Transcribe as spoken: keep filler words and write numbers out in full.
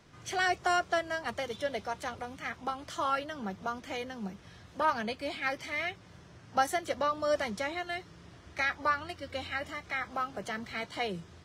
ឆ្លើយតបទៅនឹងអតិថិជនដែលគាត់ចង់ដឹងថាបងថយនឹងមិនបងថេនឹងមិនបងអានេះគឺហៅថាបើសិនជាបងមើលតែអញ្ចឹងណាការបងនេះគឺគេហៅថាការបងប្រចាំខែថេ